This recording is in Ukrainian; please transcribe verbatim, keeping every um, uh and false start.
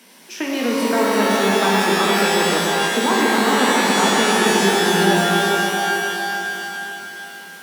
Що міру цікавиться республіканців Ти можеш